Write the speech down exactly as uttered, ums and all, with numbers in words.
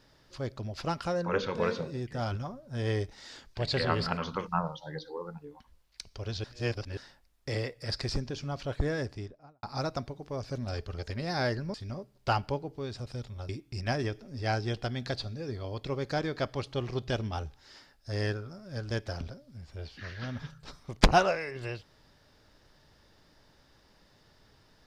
Fue como Franja del Por eso, por Norte eso. y tal, ¿no? Eh, pues Que eso, a, es a nosotros nada, o sea que seguro que no llegó. por eso es, eh, es que sientes una fragilidad de decir, "Ala, ahora tampoco puedo hacer nada, y porque tenía el móvil, si no, tampoco puedes hacer nada. Y, y nada, yo, ya ayer también cachondeo, digo, otro becario que ha puesto el router mal, el, el de tal. ¿eh? Dices, pues bueno, claro, dices,